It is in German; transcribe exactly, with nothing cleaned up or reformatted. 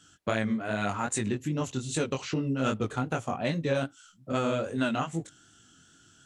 beim äh, H C Litvínov, das ist ja doch schon ein äh, bekannter Verein, der äh, in der Nachwuchs